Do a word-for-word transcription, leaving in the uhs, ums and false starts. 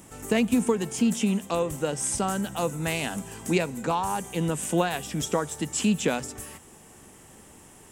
Thank you for the teaching of the Son of Man. We have God in the flesh who starts to teach us